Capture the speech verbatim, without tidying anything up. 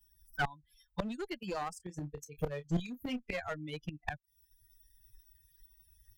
film. When we look at the Oscars in particular, do you think they are making efforts